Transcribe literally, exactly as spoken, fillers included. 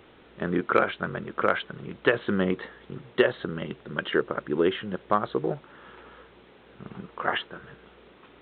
and you crush them, and you crush them, and you decimate, you decimate the mature population if possible. Crush them.